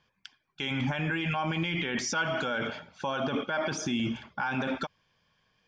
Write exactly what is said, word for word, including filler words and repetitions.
King Henry nominated Suidger for the papacy, and the council